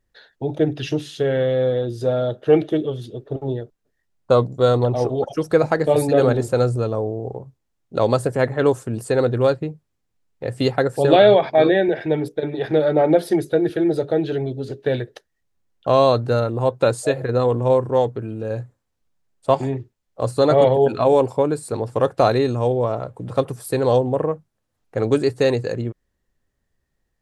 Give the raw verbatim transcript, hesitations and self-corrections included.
ممكن تشوف ذا كرونيكل اوف اكونيا طب آه، ما نشوف او شوف كده حاجة في ابطال السينما نارنيا. لسه نازلة، لو لو مثلا في حاجة حلوة في السينما دلوقتي، يعني في حاجة في السينما والله هو دلوقتي. حاليا احنا مستني، احنا انا عن نفسي مستني فيلم ذا كونجرينج الجزء الثالث. اه ده اللي هو بتاع السحر ده، واللي هو الرعب اللي... صح. امم اصل انا اه كنت في هو الاول خالص لما اتفرجت عليه، اللي هو كنت دخلته في السينما اول مرة، كان الجزء الثاني تقريبا.